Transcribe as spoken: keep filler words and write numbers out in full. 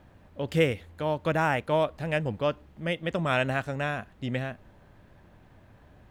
โอเคก็ก็ได้ก็ถ้างั้นผมก็ไม่ไม่ต้องมาแล้วนะฮะครั้งหน้าดีไหมฮะ